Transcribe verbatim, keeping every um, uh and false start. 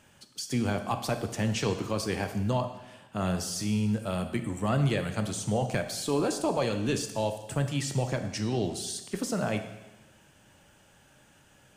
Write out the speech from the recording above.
still have upside potential because they have not uh, seen a big run yet when it comes to small caps. So let's talk about your list of twenty small cap jewels. Give us an idea.